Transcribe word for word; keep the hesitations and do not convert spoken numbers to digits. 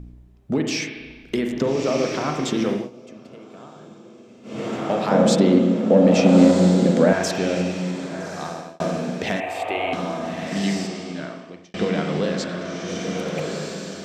Which, if those other conferences are willing to take on Ohio State or Michigan, Nebraska, uh, Penn State, you, you know, like go down the list.